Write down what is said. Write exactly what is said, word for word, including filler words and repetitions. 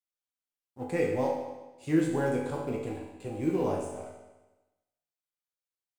Okay, well, here's where the company can, can utilize that.